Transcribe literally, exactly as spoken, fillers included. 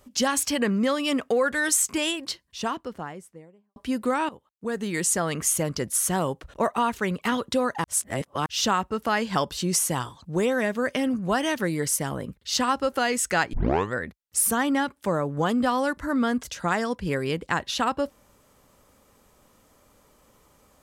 Just hit a million orders stage? Shopify's there to help you grow. Whether you're selling scented soap or offering outdoor aesthetics, Shopify helps you sell. Wherever and whatever you're selling, Shopify's got you covered. Sign up for a one dollar per month trial period at Shopify.